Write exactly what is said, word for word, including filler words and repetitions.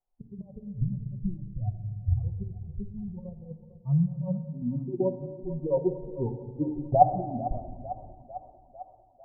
ভারতের অবস্থিত একটি জাতীয়